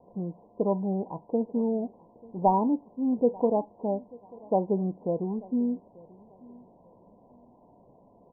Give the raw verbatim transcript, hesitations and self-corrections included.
místních stromů a keřů, vánoční dekorace, sazenice růží,